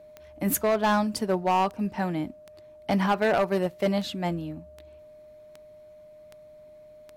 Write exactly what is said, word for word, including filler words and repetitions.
and scroll down to the Wall component and hover over the Finish menu.